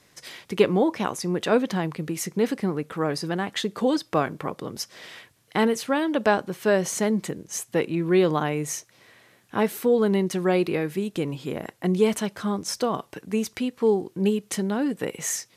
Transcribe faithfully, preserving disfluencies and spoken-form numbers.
to get more calcium, which over time can be significantly corrosive and actually cause bone problems. And it's round about the first sentence that you realise, I've fallen into radio vegan here, and yet I can't stop. These people need to know this.